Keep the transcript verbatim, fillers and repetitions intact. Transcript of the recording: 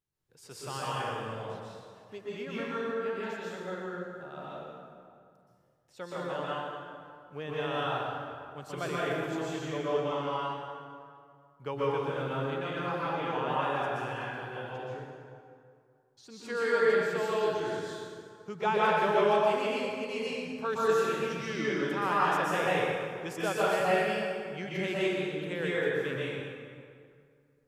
society norms. I mean, do you remember, you guys remember uh, Sermon on the Mount? When, uh, when somebody forces you to go on, go with another, you know how we apply that as an act of culture? Centurions and soldiers who got, got to go up to any, any person, any Jew at the time, and say, hey, this stuff's heavy, you take it and carry it for me.